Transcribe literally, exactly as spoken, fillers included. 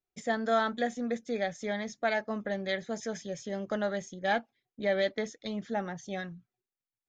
realizando amplias investigaciones para comprender su asociación con obesidad, diabetes e inflamación.